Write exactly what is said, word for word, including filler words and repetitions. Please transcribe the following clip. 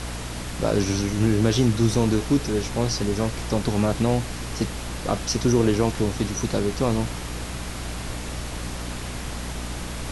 Bah, j'imagine douze ans de foot, je pense, c'est les gens qui t'entourent maintenant. C'est ah, c'est toujours les gens qui ont fait du foot avec toi, non?